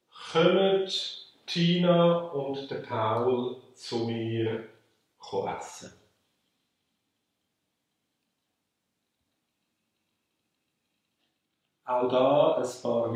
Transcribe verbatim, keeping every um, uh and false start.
kommen Tina und der Paul zu mir essen. Auch da ein paar